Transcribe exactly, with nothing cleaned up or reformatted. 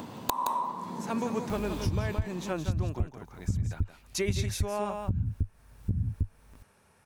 삼 부부터는 주말 펜션 시동 걸도록 하겠습니다. 제이식스와